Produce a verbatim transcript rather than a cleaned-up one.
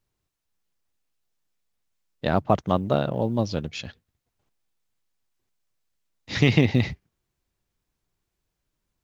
Ya apartmanda olmaz öyle bir şey.